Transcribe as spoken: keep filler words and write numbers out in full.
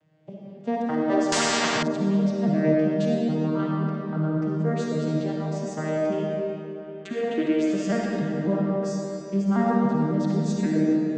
Conversely, in general society, to introduce the sentiment of importance is not always misconstrued.